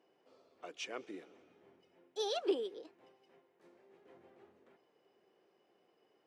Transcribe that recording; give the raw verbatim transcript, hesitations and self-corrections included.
A champion. Eevee!